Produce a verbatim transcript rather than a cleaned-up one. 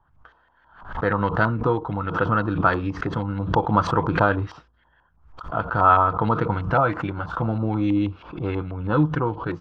pero no tanto como en otras zonas del país que son un poco más tropicales. Acá, como te comentaba, el clima es como muy, eh, muy neutro, pues